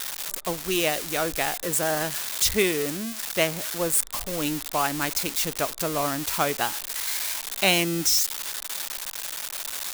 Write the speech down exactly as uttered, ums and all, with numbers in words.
aware yoga is a term that was coined by my teacher, Doctor Lauren Tober. And